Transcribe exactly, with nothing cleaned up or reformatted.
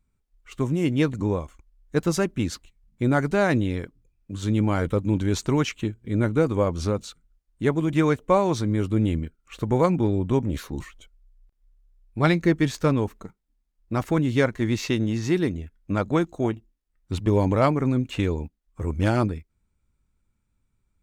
что в ней нет глав. Это записки. Иногда они занимают одну-две строчки, иногда два абзаца. Я буду делать паузы между ними, чтобы вам было удобнее слушать. Маленькая перестановка. На фоне яркой весенней зелени ногой конь с беломраморным телом, румяный.